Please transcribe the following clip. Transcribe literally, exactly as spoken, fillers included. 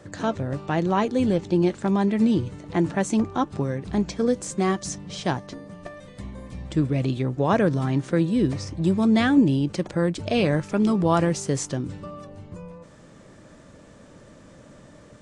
Cover by lightly lifting it from underneath and pressing upward until it snaps shut. To ready your water line for use, you will now need to purge air from the water system.